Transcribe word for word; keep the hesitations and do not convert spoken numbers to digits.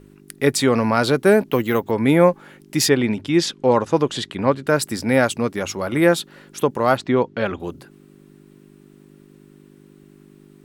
Έτσι ονομάζεται το γυροκομείο της ελληνικής ορθόδοξης κοινότητας της Νέας Νότιας Ουαλίας στο προάστιο Elwood.